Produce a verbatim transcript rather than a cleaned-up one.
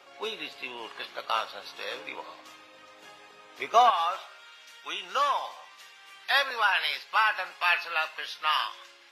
we distribute Krishna consciousness to everyone. Because we know everyone is part and parcel of Krishna.